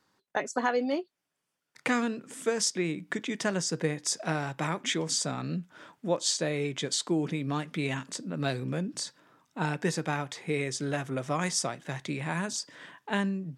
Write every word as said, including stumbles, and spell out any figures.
Thanks for having me. Karen, firstly, could you tell us a bit uh, about your son, what stage at school he might be at at the moment, a bit about his level of eyesight that he has, and